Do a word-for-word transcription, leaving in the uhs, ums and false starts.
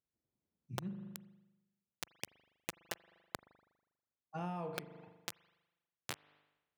Mhm. Ah, okay.